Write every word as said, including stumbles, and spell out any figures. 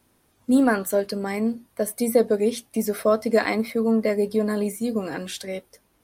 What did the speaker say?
Niemand sollte meinen, dass dieser Bericht die sofortige Einführung der Regionalisierung anstrebt.